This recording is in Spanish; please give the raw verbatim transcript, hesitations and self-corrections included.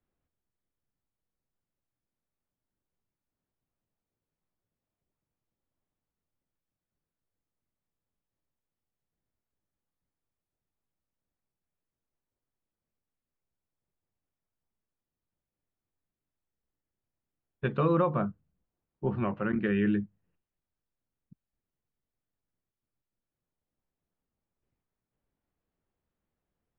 De toda Europa. Uf, no, pero increíble.